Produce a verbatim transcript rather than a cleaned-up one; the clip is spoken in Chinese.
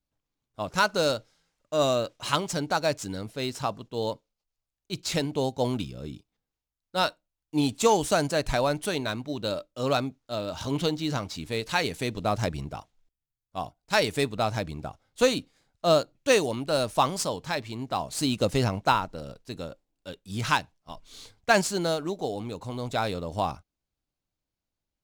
哦，它的呃航程大概只能飞差不多一千多公里而已。那你就算在台湾最南部的鹅銮呃恒春机场起飞，它也飞不到太平岛，哦，它也飞不到太平岛。所以呃，对我们的防守太平岛是一个非常大的这个呃遗憾啊、哦。但是呢，如果我们有空中加油的话，